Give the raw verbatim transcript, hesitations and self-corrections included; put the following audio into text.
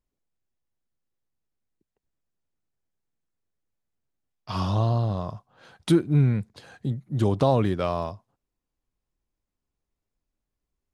啊，就嗯，有道理的。